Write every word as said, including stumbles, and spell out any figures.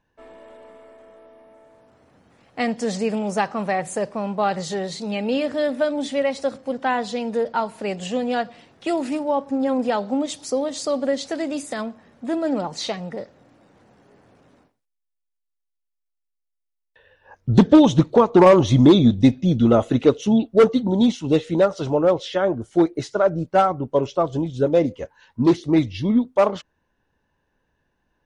Antes de irmos à conversa com Borges Nhamir, vamos ver esta reportagem de Alfredo Júnior, que ouviu a opinião de algumas pessoas sobre a extradição de Manuel Chang. Depois de quatro anos e meio detido na África do Sul, o antigo ministro das Finanças, Manuel Chang, foi extraditado para os Estados Unidos da América neste mês de julho para